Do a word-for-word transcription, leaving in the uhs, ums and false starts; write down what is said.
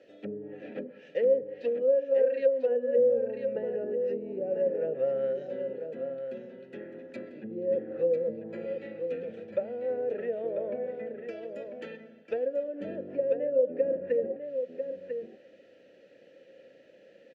Esto es Río Maleo, melodía de Raval, viejo, viejo barrio. Perdona si al evocarte